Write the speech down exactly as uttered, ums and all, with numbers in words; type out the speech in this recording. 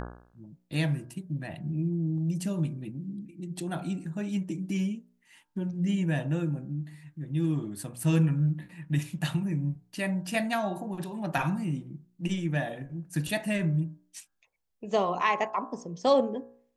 Em thì thích mẹ đi chơi, mình mình đi chỗ nào in, hơi yên tĩnh tí. Nhưng đi về nơi mà kiểu như ở Sầm Sơn nó đến tắm thì chen chen nhau không có chỗ mà tắm thì đi về stress thêm. Giờ ai ta tắm ở Sầm Sơn nữa.